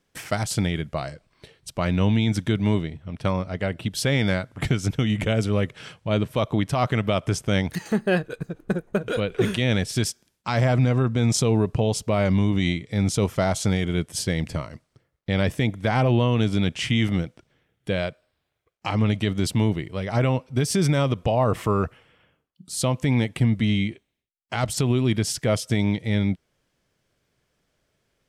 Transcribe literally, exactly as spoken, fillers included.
fascinated by it. It's by no means a good movie. I'm telling, I got to keep saying that because I know you guys are like, why the fuck are we talking about this thing? But again, it's just, I have never been so repulsed by a movie and so fascinated at the same time. And I think that alone is an achievement that I'm going to give this movie. Like, I don't, this is now the bar for something that can be absolutely disgusting and